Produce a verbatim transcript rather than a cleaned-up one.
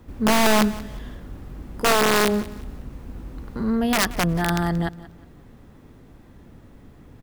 มากูไม่อยากแต่งงานอะ